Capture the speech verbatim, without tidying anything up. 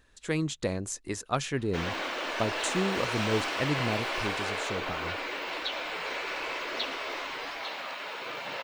strange dance is ushered in by two of the most enigmatic pages of Chopin.